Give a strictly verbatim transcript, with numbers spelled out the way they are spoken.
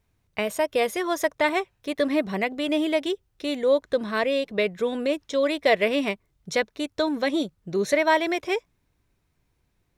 ऐसा कैसे हो सकता है कि तुम्हें भनक भी नहीं लगी कि लोग तुम्हारे एक बेडरूम में चोरी कर रहे हैं जबकि तुम वहीं दूसरे वाले में थे?